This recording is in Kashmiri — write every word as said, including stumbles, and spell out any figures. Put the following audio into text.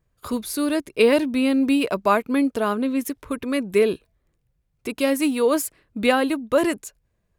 خوبصورت air B N B apartment ترٛاونہٕ وز پھُٹ مےٚ دل تکیاز یہ اوس بیالہِ برٕژ۔